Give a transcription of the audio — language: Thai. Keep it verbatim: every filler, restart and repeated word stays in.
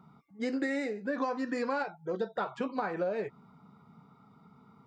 ยินดีด้วยความยินดีมากเดี๋ยวจะตัดชุดใหม่เลย